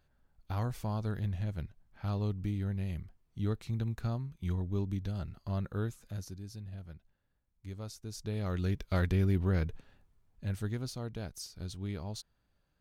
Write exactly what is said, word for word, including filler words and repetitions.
Our Father in heaven, hallowed be your name. Your kingdom come, your will be done, on earth as it is in heaven. Give us this day our late our daily bread, and forgive us our debts, as we also